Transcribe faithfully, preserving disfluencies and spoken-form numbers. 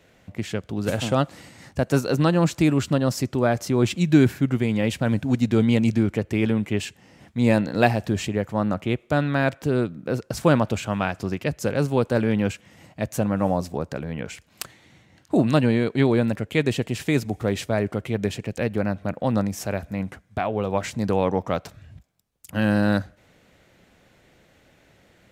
kisebb túlzással. Tehát ez, ez nagyon stílus, nagyon szituáció, és időfüggvénye is, mármint úgy idő, milyen időket élünk, és milyen lehetőségek vannak éppen, mert ez, ez folyamatosan változik. Egyszer ez volt előnyös, egyszer meg az volt előnyös. Hú, nagyon jó, jó jönnek a kérdések, és Facebookra is várjuk a kérdéseket egyaránt, mert onnan is szeretnénk beolvasni dolgokat.